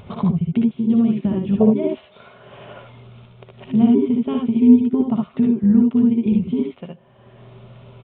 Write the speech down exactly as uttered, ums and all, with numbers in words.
quand c'est pétillant et que ça a du relief. La vie, c'est ça, c'est uniquement parce que l'opposé existe